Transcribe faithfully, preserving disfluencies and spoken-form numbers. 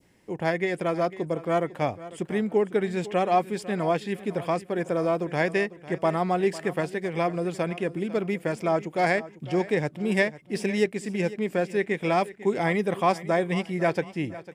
उठाए गए एतराज़ात को बरकरार रखा। सुप्रीम कोर्ट के रजिस्ट्रार ऑफिस ने नवाज शरीफ की दरखास्त पर एतराज़ात उठाए थे कि पनामा लीक्स के फैसले के खिलाफ नजरसानी की अपील पर भी फैसला आ चुका है, जो कि हतमी है, इसलिए किसी भी हतमी फैसले के खिलाफ कोई आईनी दरखास्त दायर नहीं की जा सकती।